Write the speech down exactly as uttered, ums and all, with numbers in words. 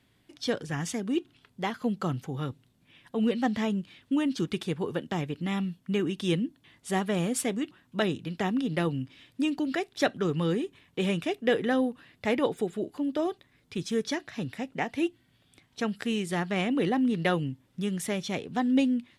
trợ giá xe buýt đã không còn phù hợp. Ông Nguyễn Văn Thanh, nguyên Chủ tịch Hiệp hội Vận tải Việt Nam nêu ý kiến, giá vé xe buýt bảy đến tám nghìn đồng nhưng cung cách chậm đổi mới để hành khách đợi lâu, thái độ phục vụ không tốt thì chưa chắc hành khách đã thích. Trong khi giá vé mười lăm nghìn đồng nhưng xe chạy văn minh,